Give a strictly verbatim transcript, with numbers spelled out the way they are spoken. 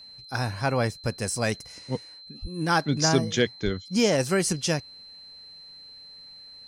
uh, how do I put this? Like, well, not it's not, subjective. Yeah, it's very subjective.